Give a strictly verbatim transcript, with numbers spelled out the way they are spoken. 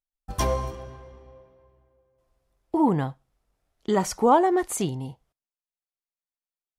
uno. La scuola Mazzini.